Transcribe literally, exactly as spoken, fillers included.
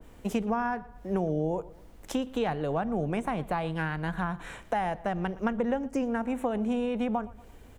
คิดว่าหนูขี้เกียจหรือว่าหนูไม่ใส่ใจงานนะคะแต่แต่มันมันเป็นเรื่องจริงนะพี่เฟิร์นที่ที่บอล